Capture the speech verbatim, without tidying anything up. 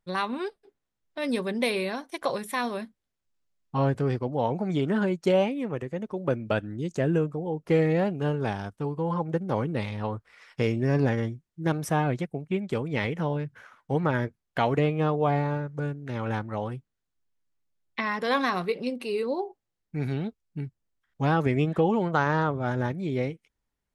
lắm. Rất là nhiều vấn đề đó. Thế cậu thì sao rồi? Thôi tôi thì cũng ổn, công việc nó hơi chán nhưng mà được cái nó cũng bình bình với trả lương cũng ok á, nên là tôi cũng không đến nỗi nào. Thì nên là năm sau thì chắc cũng kiếm chỗ nhảy thôi. Ủa mà cậu đang ờ, qua bên nào làm rồi? À, tôi đang làm ở viện nghiên cứu. Ừ hử, ừ. Wow, viện nghiên cứu luôn ta, và làm gì vậy?